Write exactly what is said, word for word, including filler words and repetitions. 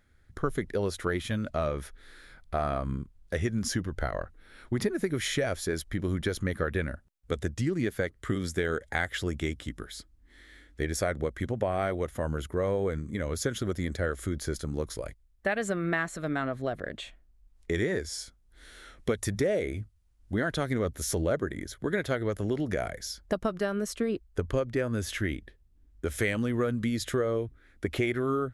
perfect illustration of um, a hidden superpower. We tend to think of chefs as people who just make our dinner, but the Dealey effect proves they're actually gatekeepers. They decide what people buy, what farmers grow, and, you know, essentially what the entire food system looks like. That is a massive amount of leverage. It is. But today, we aren't talking about the celebrities. We're going to talk about the little guys. The pub down the street. The pub down the street. The family-run bistro. The caterer.